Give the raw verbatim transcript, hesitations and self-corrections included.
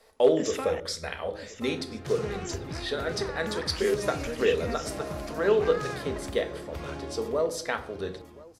older folks now need to be put into the position and to, and to experience that thrill, and that's the thrill that the kids get from that. It's a well scaffolded